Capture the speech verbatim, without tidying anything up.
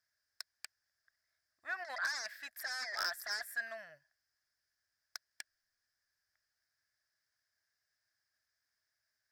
Wimu a fitaa wɔ asase no mu.